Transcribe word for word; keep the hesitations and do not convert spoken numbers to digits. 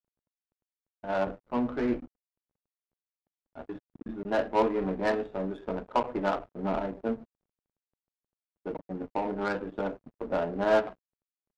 uh, concrete. I just, this is net volume again, so I'm just going to copy that from that item. So in the formula editor, put that in there.